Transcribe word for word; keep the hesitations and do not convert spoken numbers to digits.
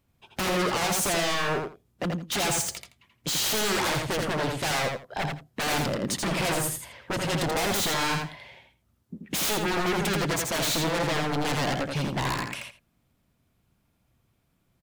And also, just she, I think, really felt abandoned because with her dementia, she removed her to this place she lived in and never ever came back.